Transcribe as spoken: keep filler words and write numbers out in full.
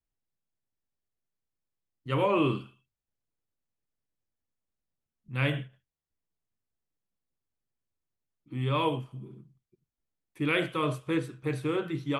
Jawohl. Nein. Ja, vielleicht als pers persönlich ja,